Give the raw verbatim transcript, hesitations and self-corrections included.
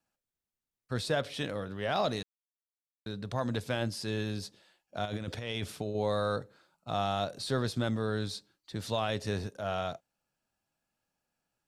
perception or the reality is the Department of Defense is uh, going to pay for uh, service members to fly to uh,